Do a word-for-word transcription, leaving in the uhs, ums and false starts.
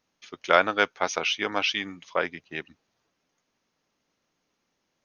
für kleinere Passagiermaschinen freigegeben.